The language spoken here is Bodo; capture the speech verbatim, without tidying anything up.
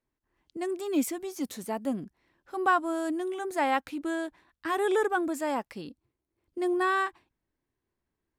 नों दिनैसो बिजि थुजादों, होमबाबो नों लोमजायाखैबो आरो लोरबांबो जायाखै। नोंना